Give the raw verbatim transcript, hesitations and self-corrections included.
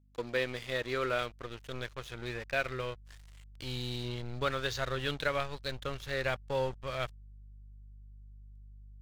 con B M G Ariola, producción de José Luis de Carlos, y bueno, desarrolló un trabajo que entonces era pop